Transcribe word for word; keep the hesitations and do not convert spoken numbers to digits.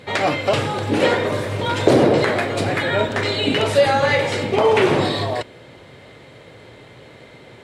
Você, Alex!